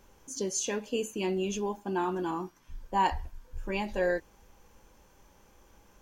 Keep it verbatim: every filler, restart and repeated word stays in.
showcase the unusual phenomena that Panther